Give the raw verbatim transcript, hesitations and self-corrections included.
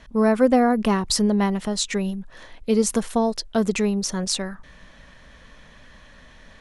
Wherever there are gaps in the manifest dream, it is the fault of the dream sensor.